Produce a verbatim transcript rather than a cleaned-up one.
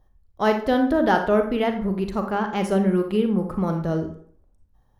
অত্যন্ত দাঁতৰ পীড়াত ভুগি থকা এজন ৰোগীৰ মুখমণ্ডল